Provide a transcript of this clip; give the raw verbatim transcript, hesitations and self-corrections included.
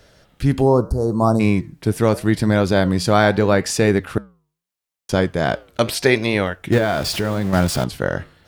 people would pay money to throw three tomatoes at me, so I had to like say the cr- cite that. Upstate New York. Yeah, Sterling Renaissance Fair.